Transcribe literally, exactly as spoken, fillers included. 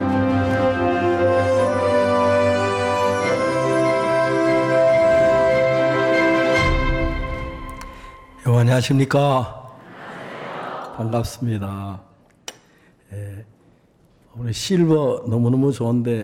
안녕하십니까? 반갑습니다. 예, 오늘 실버 너무너무 좋은데